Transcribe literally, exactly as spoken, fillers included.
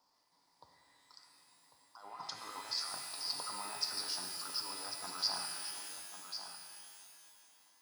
I want to vote with right from Lynette's position for Juliet and Rosanna.